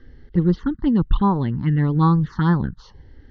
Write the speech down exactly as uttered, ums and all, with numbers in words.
There was something appalling in their long silence.